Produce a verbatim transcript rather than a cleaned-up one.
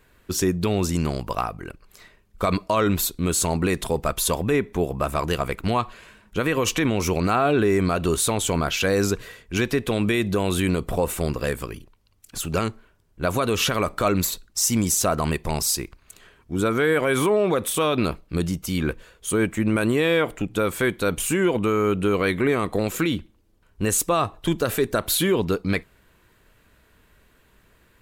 ses dons innombrables. Comme Holmes me semblait trop absorbé pour bavarder avec moi, j'avais rejeté mon journal et, m'adossant sur ma chaise, j'étais tombé dans une profonde rêverie. Soudain, la voix de Sherlock Holmes s'immisça dans mes pensées. « Vous avez raison, Watson, me dit-il. C'est une manière tout à fait absurde de, de régler un conflit. » N'est-ce pas tout à fait absurde, mais